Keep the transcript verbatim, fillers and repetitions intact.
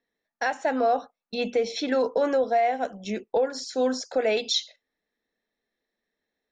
À sa mort, il était fellow honoraire du All Souls College.